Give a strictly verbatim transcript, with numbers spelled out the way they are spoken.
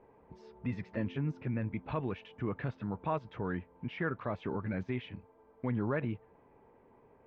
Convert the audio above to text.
These extensions can then be published to a custom repository and shared across your organization. When you're ready,